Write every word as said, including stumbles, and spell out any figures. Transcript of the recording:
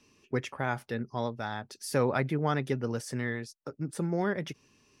witchcraft and all of that. So I do want to give the listeners some more education